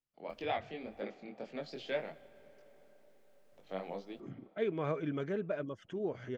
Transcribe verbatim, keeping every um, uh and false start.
واكيد عارفين انت انت في نفس الشارع. أنت فاهم قصدي؟ ايوه، ما هو المجال بقى مفتوح.